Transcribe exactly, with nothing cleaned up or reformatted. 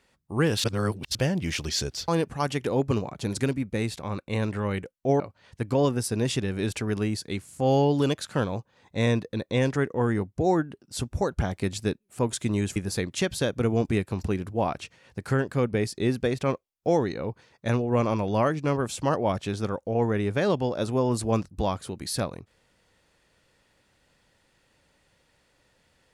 risks that their span usually sits. Calling it Project OpenWatch, and it's going to be based on Android Oreo. The goal of this initiative is to release a full Linux kernel and an Android Oreo board support package that folks can use for the same chipset, but it won't be a completed watch. The current code base is based on Oreo and will run on a large number of smartwatches that are already available, as well as one that Blox will be selling.